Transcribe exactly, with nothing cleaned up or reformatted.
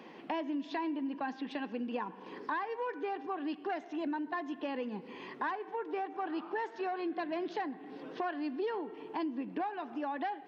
as enshrined in the Constitution of India. I would therefore request, ये ममता जी कह रही हैं, I would therefore request your intervention for review and withdrawal of the order.